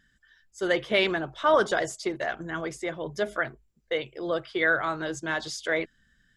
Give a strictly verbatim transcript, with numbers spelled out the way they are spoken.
So they came and apologized to them. Now we see a whole different thing, look here on those magistrates.